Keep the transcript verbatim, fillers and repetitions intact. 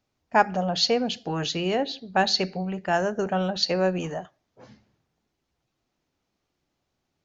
Cap de les seves poesies va ser publicada durant la seva vida.